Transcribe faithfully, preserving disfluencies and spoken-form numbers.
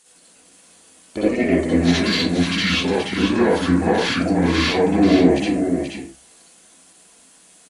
Dato dopo lo stesso notista vedrà che Marty con Alessandro Rotto.